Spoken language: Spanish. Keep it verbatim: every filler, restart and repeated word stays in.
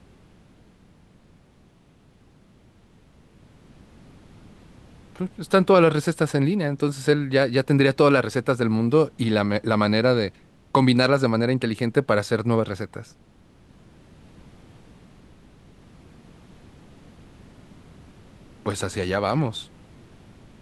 Pues, están todas las recetas en línea, entonces él ya, ya tendría todas las recetas del mundo y la, me- la manera de combinarlas de manera inteligente para hacer nuevas recetas. Pues hacia allá vamos.